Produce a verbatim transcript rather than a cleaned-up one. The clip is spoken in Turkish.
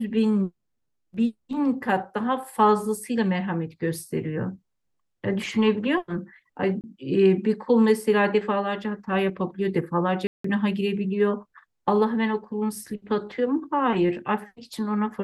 bin, bin kat daha fazlasıyla merhamet gösteriyor. Ya düşünebiliyor musun? Ay, e, bir kul mesela defalarca hata yapabiliyor, defalarca günaha girebiliyor. Allah hemen o kulunu silip atıyor mu? Hayır. Affetmek için ona